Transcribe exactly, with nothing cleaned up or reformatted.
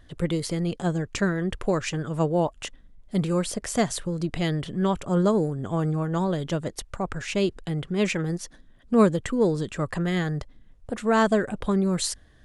to produce any other turned portion of a watch, and your success will depend not alone on your knowledge of its proper shape and measurements, nor the tools at your command, but rather upon your